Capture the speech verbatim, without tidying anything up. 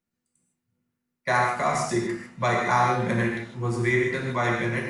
Kafka Stick by Alan Bennett was rewritten by Bennett